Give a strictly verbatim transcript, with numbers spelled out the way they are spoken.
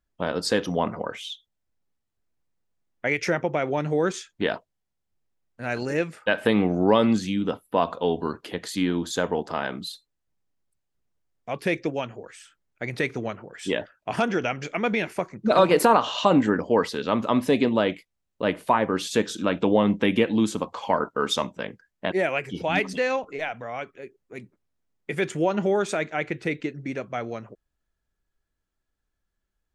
All right, let's say it's one horse. I get trampled by one horse? Yeah. And I live? That thing runs you the fuck over, kicks you several times. I'll take the one horse. I can take the one horse. Yeah. A hundred, I'm just, I'm gonna be in a fucking... No, okay, it's not a hundred horses. I'm I'm thinking like like five or six, like the one they get loose of a cart or something. And yeah, like Clydesdale? Yeah, bro. I, I, like if it's one horse, I, I could take getting beat up by one horse.